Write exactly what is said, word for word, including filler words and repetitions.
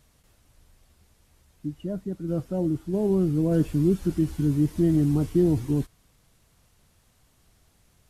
Сейчас я предоставлю слово желающим выступить с разъяснением мотивов голосования.